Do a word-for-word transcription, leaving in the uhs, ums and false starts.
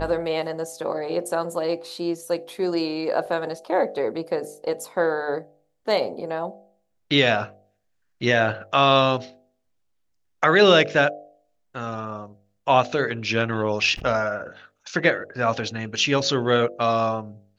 another man in the story. It sounds like she's like truly a feminist character because it's her thing, you know? Yeah, yeah. Um, I really like that um, author in general. Sh uh, I forget the author's name, but she also wrote um,